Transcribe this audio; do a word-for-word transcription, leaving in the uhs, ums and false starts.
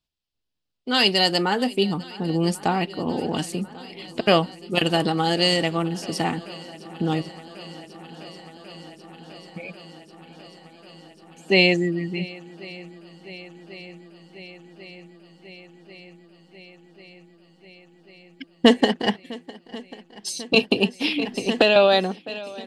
No, y de las demás de fijo, algún Stark o, o así. Pero, ¿verdad? La madre de dragones, o sea, no hay. Sí, sí, sí, sí. Sí. Pero bueno.